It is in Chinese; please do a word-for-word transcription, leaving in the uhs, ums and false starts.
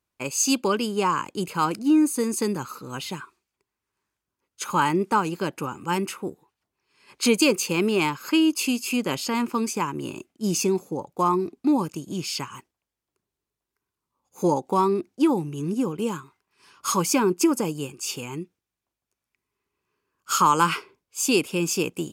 在西伯利亚一条阴森森的河上，船到一个转弯处，只见前面黑黢黢的山峰下面一星火光蓦地一闪，火光又明又亮，好像就在眼前。好了，谢天谢地，